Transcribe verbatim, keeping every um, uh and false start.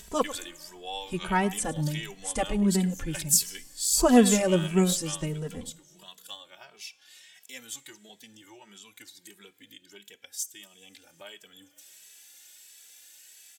Look, he cried suddenly, stepping within the precincts. What a vale of roses they live in. Et à mesure que vous montez de niveau, à mesure que vous développez des nouvelles capacités en lien avec la bête, vous